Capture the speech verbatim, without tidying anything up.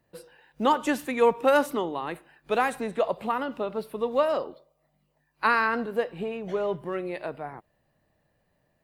not just for your personal life, but actually he's got a plan and purpose for the world, and that he will bring it about.